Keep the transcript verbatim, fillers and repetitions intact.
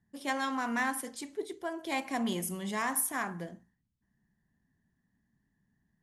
Porque ela é uma massa tipo de panqueca mesmo, já assada.